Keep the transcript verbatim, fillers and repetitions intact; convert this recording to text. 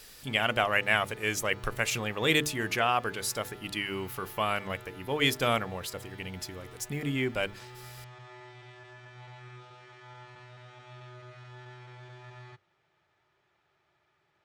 out about right now, if it is like professionally related to your job or just stuff that you do for fun, like that you've always done, or more stuff that you're getting into like that's new to you. But